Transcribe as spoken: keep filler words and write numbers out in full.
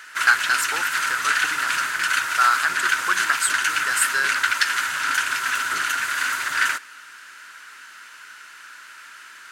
در کسب و ترمای خوبی نداره و همینطور کلی محصول تو این دسته